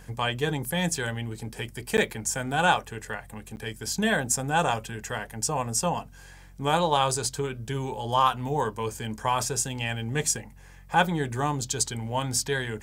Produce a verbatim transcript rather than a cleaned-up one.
By getting fancier, I mean we can take the kick and send that out to a track, and we can take the snare and send that out to a track, and so on and so on. And that allows us to do a lot more, both in processing and in mixing. Having your drums just in one stereo